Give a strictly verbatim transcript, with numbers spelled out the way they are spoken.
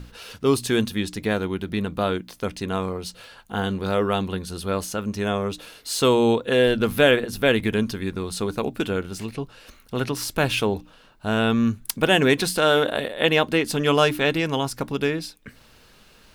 Those two interviews together would have been about thirteen hours, and with our ramblings as well, seventeen hours. So uh, they're very, it's a very good interview though. So we thought we'll put it out as a little, a little special. Um, but anyway, just uh, any updates on your life, Eddie, in the last couple of days?